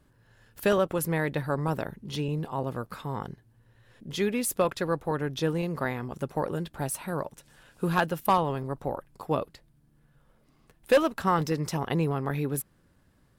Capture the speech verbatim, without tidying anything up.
Philip was married to her mother, Jean Oliver Kahn. Judy spoke to reporter Gillian Graham of the Portland Press-Herald, who had the following report, quote, Philip Kahn didn't tell anyone where he was